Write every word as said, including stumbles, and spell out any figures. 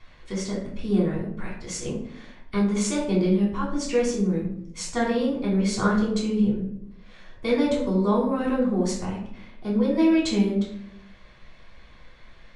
first at the piano practicing, and the second in her papa's dressing room, studying and reciting to him. Then they took a long ride on horseback, and when they returned,